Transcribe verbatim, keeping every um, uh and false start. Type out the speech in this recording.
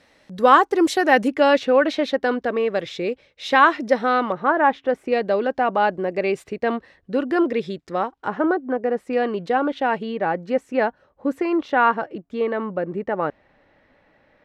द्वात्रिंशदधिक षोडशशतं तमे वर्षे शाह् जहाँ महाराष्ट्रस्य दौलताबाद् नगरे स्थितं दुर्गं गृहीत्वा अहमद् नगरस्य निजामशाही राज्यस्य हुसेन् शाह् इत्येनं बन्धितवान्।